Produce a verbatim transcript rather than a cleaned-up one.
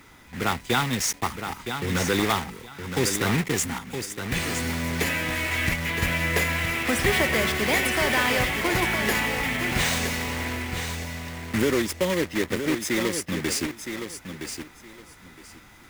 Brat Janez Pahla v nadaljevanju. Ostanite z nami. Ostanite z nami. Poslušate študentsko oddajo Kolokvij. Veroizpoved je tako celostno besedilo.